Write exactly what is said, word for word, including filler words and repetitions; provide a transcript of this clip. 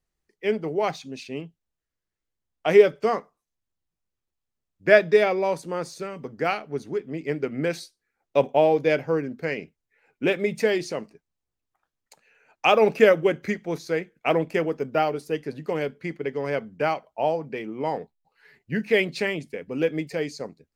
in the washing machine, I hear a thump. That day I lost my son, but God was with me in the midst of all that hurt and pain. Let me tell you something. I don't care what people say. I don't care what the doubters say, because you're going to have people that are going to have doubt all day long. You can't change that. But let me tell you something.